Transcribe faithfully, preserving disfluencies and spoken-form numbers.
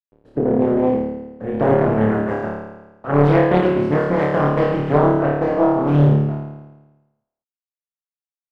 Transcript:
और मुझे लगता है कि बिजनेस में ऐसा होता है कि जो हम करते हैं वो हमें